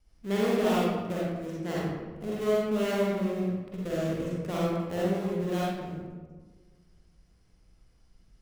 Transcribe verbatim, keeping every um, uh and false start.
Many love represent, and your prayer room today is called All in Love.